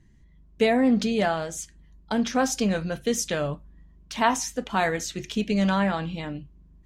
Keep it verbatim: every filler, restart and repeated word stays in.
Baron Diaz, untrusting of Mephisto, tasks the pirates with keeping an eye on him.